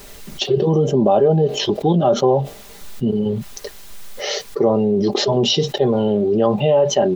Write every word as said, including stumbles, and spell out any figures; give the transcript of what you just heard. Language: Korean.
제도를 좀 마련해 주고 나서 음, 그런 육성 시스템을 운영해야 하지 않나.